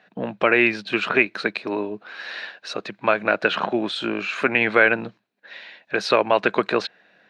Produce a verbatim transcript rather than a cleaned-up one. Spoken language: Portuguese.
um paraíso dos ricos, aquilo só tipo magnatas russos, foi no inverno, era só malta com aqueles